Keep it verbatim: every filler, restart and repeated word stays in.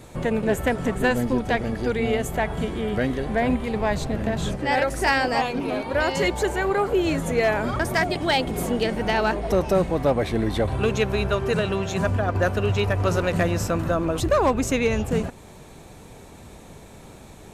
Ten następny zespół, taki, który jest taki i węgiel, węgiel właśnie też. Na Roxanę. Raczej przez Eurowizję. Ostatnio Błękit singiel wydała. To, to podoba się ludziom. Ludzie wyjdą, tyle ludzi, naprawdę, a to ludzie i tak pozamykani są w domach. Przydałoby się więcej.